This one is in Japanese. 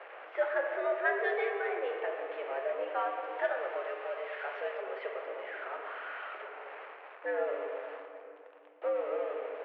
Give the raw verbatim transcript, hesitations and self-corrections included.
じゃあそのさんじゅうねんまえにいた時は何がただのご旅行ですか、それともお仕事ですか？うんうんうん